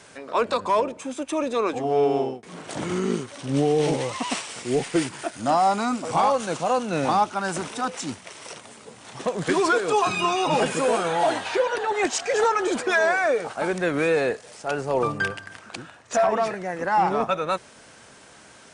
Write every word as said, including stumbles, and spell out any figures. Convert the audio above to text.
아니 딱 가을이 추수철이잖아 지금. 우와. 우와. 나는 갈았네 갈았네. 방앗간에서 쪘지. 이거 왜 쪄왔어? 왜 쪄와요? 아니 키우는 형이 시키지도 않은 짓 해. 아니 근데 왜 쌀 사오러 온 거야? 사오라 그런 게 아니라. 궁금하다 난.